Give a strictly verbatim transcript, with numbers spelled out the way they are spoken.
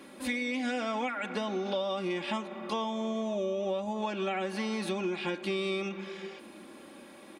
فيها وعد الله حقا وهو العزيز الحكيم.